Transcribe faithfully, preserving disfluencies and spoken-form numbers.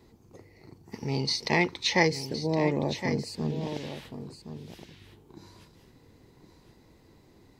That means don't chase the wildlife on Sunday.